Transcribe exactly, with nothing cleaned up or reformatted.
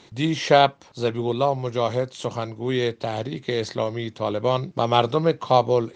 دیشب ذبیح الله مجاهد سخنگوی تحریک اسلامی طالبان و مردم کابل